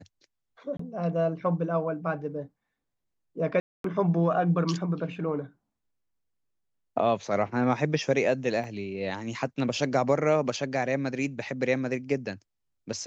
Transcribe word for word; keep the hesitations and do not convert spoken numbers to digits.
هذا الحب الأول بعد ب... يكاد يكون حبه أكبر من حب برشلونة. اه بصراحة انا ما بحبش فريق قد الاهلي، يعني حتى انا بشجع بره، بشجع ريال مدريد، بحب ريال مدريد جدا، بس